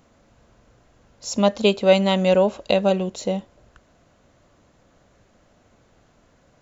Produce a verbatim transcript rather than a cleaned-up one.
смотреть война миров эволюция